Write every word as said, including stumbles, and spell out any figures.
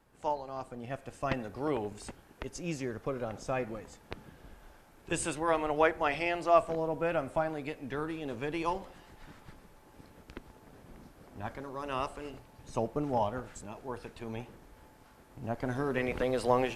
fallen off and you have to find the grooves, it's easier to put it on sideways. This is where I'm going to wipe my hands off a little bit. I'm finally getting dirty in a video. I'm not going to run off in soap and water. It's not worth it to me. I'm not going to hurt anything as long as